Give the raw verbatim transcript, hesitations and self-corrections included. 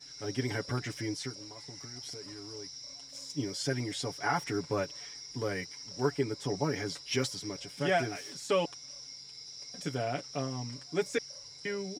uh, getting hypertrophy in certain muscle groups that you're really, you know, setting yourself after, but like working the total body has just as much effective. Yeah. So to that, um, let's say you